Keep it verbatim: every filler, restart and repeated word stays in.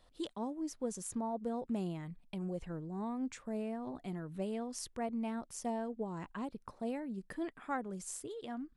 He always was a small-built man, and with her long trail and her veil spreadin' out so, why, I declare you couldn't hardly see him.